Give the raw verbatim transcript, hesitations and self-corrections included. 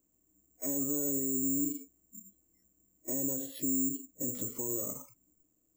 Eveready, N F C, and Sephora.